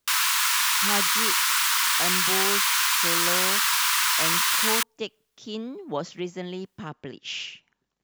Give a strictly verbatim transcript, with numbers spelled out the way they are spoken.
Haji Ambo Sooloh and Ko Teck Kin was recently published